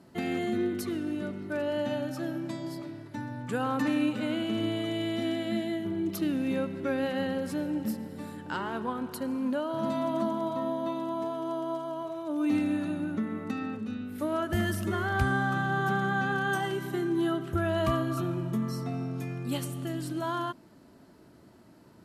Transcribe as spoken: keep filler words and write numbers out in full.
Into your presence, draw me into your presence. I want to know you, for there's life in your presence. Yes, there's life.